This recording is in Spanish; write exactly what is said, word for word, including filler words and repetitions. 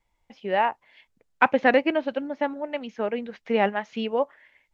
ciudad. A pesar de que nosotros no seamos un emisor industrial masivo,